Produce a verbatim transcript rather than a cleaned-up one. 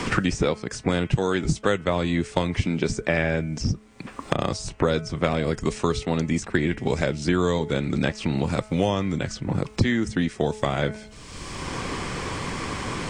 pretty self-explanatory. The spread value function just adds uh, spreads of value. Like the first one of these created will have zero, then the next one will have one, the next one will have two, three, four, five,